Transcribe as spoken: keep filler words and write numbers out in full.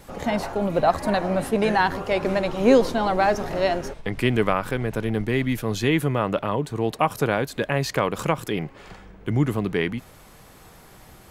Geen seconde bedacht. Toen heb ik mijn vriendin aangekeken en ben ik heel snel naar buiten gerend. Een kinderwagen met daarin een baby van zeven maanden oud rolt achteruit de ijskoude gracht in. De moeder van de baby